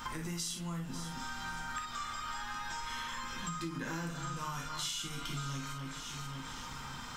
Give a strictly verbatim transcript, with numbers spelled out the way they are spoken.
This one's dude, I'm not shaking like like.